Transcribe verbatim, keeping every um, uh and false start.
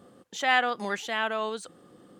shadow more shadows